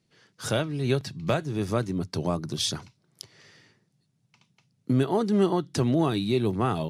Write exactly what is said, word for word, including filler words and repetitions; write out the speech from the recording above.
חייב להיות בד ובד עם התורה הקדושה. מאוד מאוד תמוה יהיה לומר